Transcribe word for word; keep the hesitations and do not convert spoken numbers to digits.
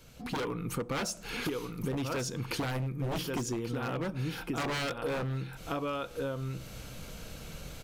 hier unten verpasst, hier unten wenn verpasst, ich das im Kleinen nicht gesehen habe. Nicht gesehen aber, habe. Ähm, aber ähm,